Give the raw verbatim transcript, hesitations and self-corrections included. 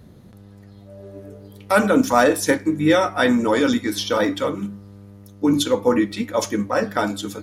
Andernfalls hätten wir ein neuerliches Scheitern unserer Politik auf dem Balkan zu verzeichnen.